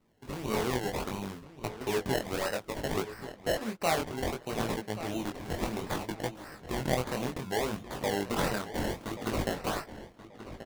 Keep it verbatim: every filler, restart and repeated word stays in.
dinheiro, assim, coisa agora pra fazer. Deve estar o que você fazendo o conteúdo, que você tem um ponto muito bom, talvez, né?